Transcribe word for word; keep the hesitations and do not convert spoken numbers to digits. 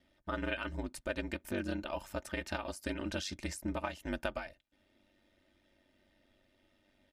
Manuel Anhut, bei dem Gipfel sind auch Vertreter aus den unterschiedlichsten Bereichen mit dabei.